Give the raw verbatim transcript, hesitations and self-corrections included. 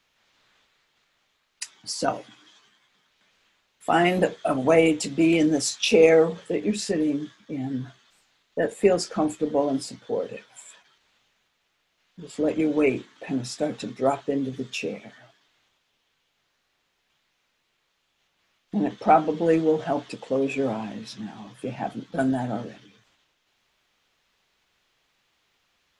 So find a way to be in this chair that you're sitting in that feels comfortable and supportive. Just let your weight kind of start to drop into the chair. And it probably will help to close your eyes now if you haven't done that already.